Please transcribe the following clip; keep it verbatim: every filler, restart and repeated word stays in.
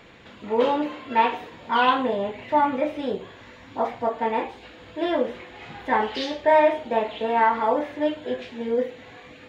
Brooms, mats are made from the seeds of coconut leaves. Some people say that their house with its leaves